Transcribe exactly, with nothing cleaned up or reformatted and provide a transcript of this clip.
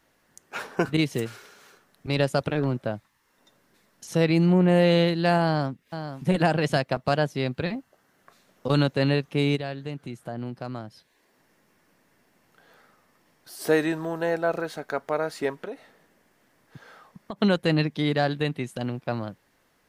Dice, mira esta pregunta. ¿Ser inmune de la, de la resaca para siempre o no tener que ir al dentista nunca más? ¿Ser inmune de la resaca para siempre? O no tener que ir al dentista nunca más.